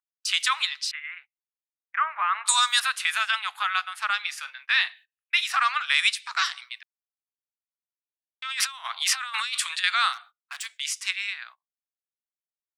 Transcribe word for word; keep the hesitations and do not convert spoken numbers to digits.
재정일치. 이런 왕도하면서 제사장 역할을 하던 사람이 있었는데, 근데 이 사람은 레위 지파가 아닙니다. 그래서 이 사람의 존재가 아주 미스테리예요.